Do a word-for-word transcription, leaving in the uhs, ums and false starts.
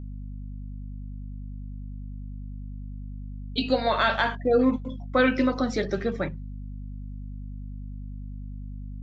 ¿Y como a, a qué ul- fue el último concierto que fue?